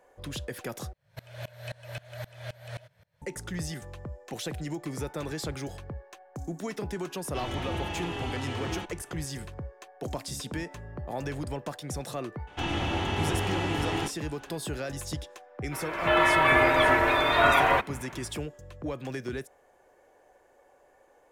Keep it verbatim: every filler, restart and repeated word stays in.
touche F quatre. Exclusive, pour chaque niveau que vous atteindrez chaque jour. Vous pouvez tenter votre chance à la roue de la fortune pour gagner une voiture exclusive. Pour participer, rendez-vous devant le parking central. Nous espérons que vous apprécierez votre temps sur Realistic et nous sommes impatients de vous rencontrer. N'hésitez pas à poser des questions ou à demander de l'aide.